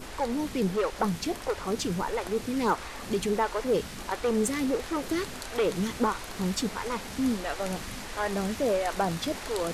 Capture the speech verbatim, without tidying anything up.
cùng nhau tìm hiểu bản chất của thói trì hoãn là như thế nào để chúng ta có thể à, tìm ra những phương pháp để loại bỏ thói trì hoãn này. Ừ, dạ vâng ạ. À, nói về bản chất của